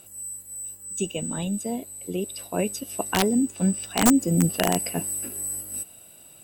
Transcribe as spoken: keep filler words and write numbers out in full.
Die Gemeinde lebt heute vor allem von Fremdenverkehr.